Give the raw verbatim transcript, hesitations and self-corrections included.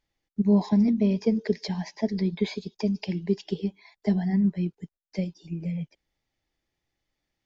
Буоханы бэйэтин кылдьаҕастар дойду сириттэн кэлбит киһи табанан байбыт да дииллэр этэ